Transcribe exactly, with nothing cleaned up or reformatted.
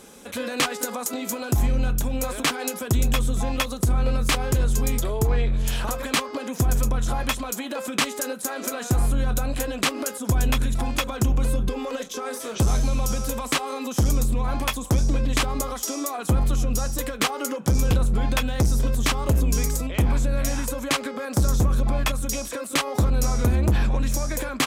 Den leichter was nie von einem vierhundert Punkten hast du keinen verdient, durch so sinnlose Zahlen und das Zahlen der ist weak. So weak. Hab keinen Bock mehr, du Pfeife, bald schreib ich mal wieder für dich deine Zeilen. Vielleicht hast du ja dann keinen Grund mehr zu weinen. Du kriegst Punkte, weil du bist so dumm und echt scheiße. Sag mir mal bitte, was daran so schlimm ist. Nur ein paar zu spitten mit nicht nahbarer Stimme. Als rappst du schon seit circa gerade, du Pimmel. Das Bild deiner Ex ist mir zu schade zum Wichsen. Du bist in der Lady so wie Uncle Benz. Das schwache Bild, das du gibst, kannst du auch an den Nagel hängen. Und ich folge keinem